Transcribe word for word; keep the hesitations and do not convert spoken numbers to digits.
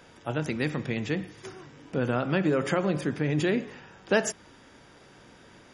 I don't think they're from P N G, but uh, maybe they were travelling through P N G. That's